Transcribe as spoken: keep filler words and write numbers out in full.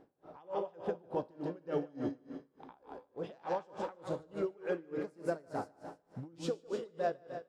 calool waxay ku bukootay lama daaweeyo wixii caloosha ku xanuunsan hadii loogu celiyo way ka sii daraysaa bulsho wixii baab